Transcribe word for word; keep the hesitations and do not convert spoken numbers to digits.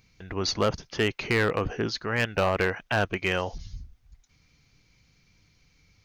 and was left to take care of his granddaughter, Abigail.